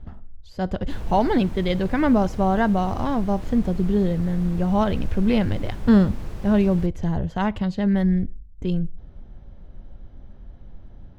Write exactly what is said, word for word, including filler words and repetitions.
Så att, har man inte det, då kan man bara svara bara, ah, vad fint att du bryr dig, men jag har inget problem med det. Mm. Jag har jobbigt så här och så här kanske, men det är inte